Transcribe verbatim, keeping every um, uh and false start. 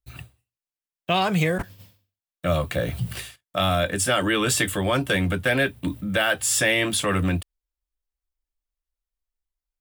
Oh, I'm here. Oh, okay. Uh, it's not realistic for one thing, but then it that same sort of mentality